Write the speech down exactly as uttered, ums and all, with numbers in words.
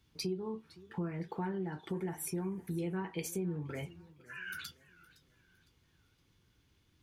Motivo por el cual la población lleva este nombre.